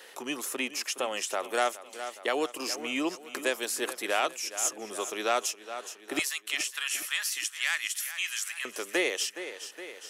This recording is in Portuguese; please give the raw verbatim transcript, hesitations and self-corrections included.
com mil feridos que estão em estado grave e há outros mil que devem ser retirados, segundo as autoridades, que dizem que as transferências diárias definidas de entre dez